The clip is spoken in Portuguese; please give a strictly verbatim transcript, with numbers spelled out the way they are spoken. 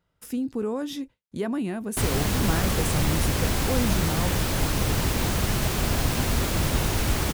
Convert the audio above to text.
fim por hoje e amanhã você ouve mais dessa música original